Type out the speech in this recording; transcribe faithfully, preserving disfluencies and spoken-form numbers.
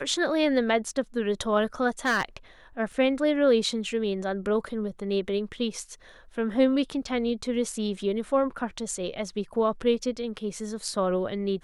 Fortunately, in the midst of the rhetorical attack, our friendly relations remained unbroken with the neighbouring priests, from whom we continued to receive uniform courtesy as we cooperated in cases of sorrow and need.